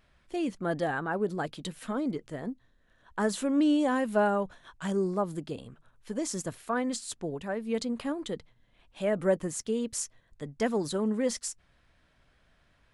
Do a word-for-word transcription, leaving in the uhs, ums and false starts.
Faith, madame, I would like you to find it then. As for me, I vow, I love the game, for this is the finest sport I have yet encountered. Hairbreadth escapes, the devil's own risks,